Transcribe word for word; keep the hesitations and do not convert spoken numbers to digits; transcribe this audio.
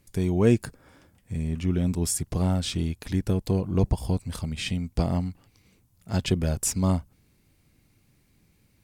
Stay Awake. ג'ולי אנדרוס סיפרה שהיא הקליטה אותו לא פחות מ-חמישים פעם, עד שבעצמה